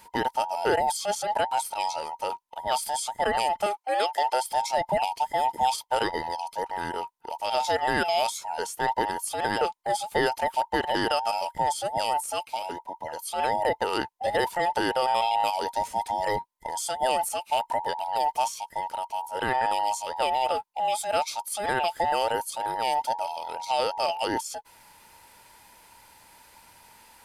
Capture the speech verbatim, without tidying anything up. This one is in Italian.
La fata Alice è sempre più stringente. Questo è sicuramente una contestazione politica in cui sperano di tornare. La fata Gerlina, sull'estrema elezione, usufruisce che perderà dalla conseguenza che le popolazioni europee affronteranno un immediato futuro. Conseguenze che probabilmente si concretizzeranno in misura minore, in misura eccezionale come un razionamento dall'energia e dall'esse.